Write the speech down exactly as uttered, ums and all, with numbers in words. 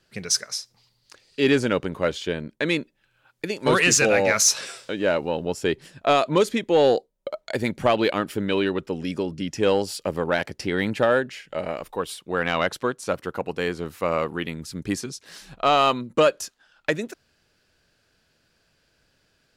can discuss. It is an open question. I mean, I think most or is people, it? I guess. Yeah, well, we'll see. Uh, most people, I think, probably aren't familiar with the legal details of a racketeering charge. Uh, of course, we're now experts after a couple of days of uh, reading some pieces. Um, but I think that